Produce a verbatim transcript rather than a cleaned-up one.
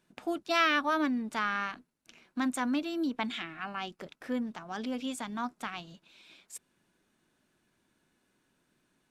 พูดยากว่ามันจะมันจะไม่ได้มีปัญหาอะไรเกิดขึ้น แต่ว่าเลือกที่จะนอกใจ